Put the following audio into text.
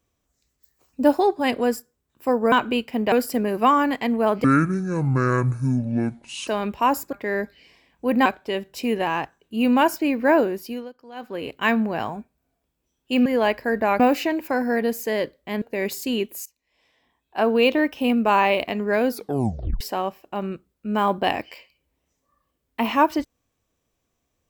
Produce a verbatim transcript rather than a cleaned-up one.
The whole point was for Rose not be conducted to move on, and while dating a man who looks so impossible would not be active to that. You must be Rose. You look lovely. I'm Will. He may like her dog. Motioned for her to sit and their seats. A waiter came by and Rose ordered herself a Malbec. I have to